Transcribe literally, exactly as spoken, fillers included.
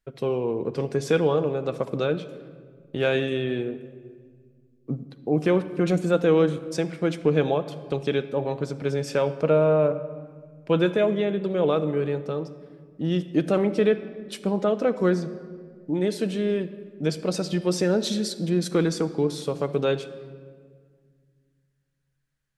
Eu tô, eu tô no terceiro ano, né, da faculdade. E aí, o que eu, que eu já fiz até hoje sempre foi, tipo, remoto. Então, queria alguma coisa presencial para poder ter alguém ali do meu lado me orientando. E eu também queria te perguntar outra coisa. Nisso de, desse processo de você, antes de, es- de escolher seu curso, sua faculdade,